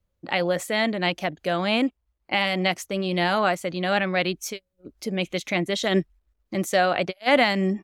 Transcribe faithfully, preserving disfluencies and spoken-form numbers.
I listened and I kept going. And next thing you know, I said, you know what, I'm ready to to make this transition. And so I did. And